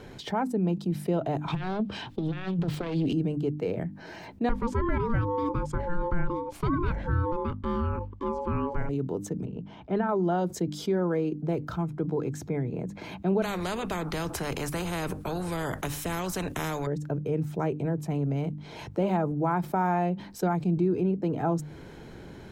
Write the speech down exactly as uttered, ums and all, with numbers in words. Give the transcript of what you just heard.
tries to make you feel at home long before you even get there. Now, for somebody like me that's a homebody, feeling at home in the air is very valuable to me. And I love to curate that comfortable experience. And what I love about Delta is they have over a thousand hours of in-flight entertainment. They have Wi-Fi, so I can do anything else